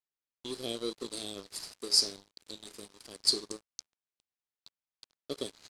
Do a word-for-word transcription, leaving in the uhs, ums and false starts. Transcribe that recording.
you have or could have this uh, anything with like sort of a... Okay.